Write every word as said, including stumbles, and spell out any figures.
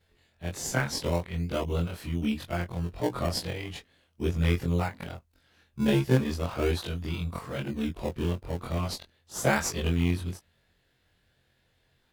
at SaaStock in Dublin a few weeks back on the podcast stage with Nathan Latka. Nathan is the host of the incredibly popular podcast SaaS Interviews with